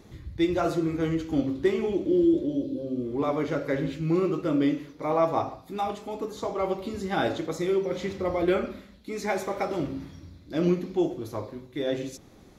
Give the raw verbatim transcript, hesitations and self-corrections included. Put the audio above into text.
Tem gasolina que a gente compra, tem o, o, o, o lava-jato que a gente manda também para lavar. Afinal de contas, sobrava quinze reais. Tipo assim, eu e o Batista trabalhando, quinze reais para cada um. É muito pouco, pessoal, porque a gente...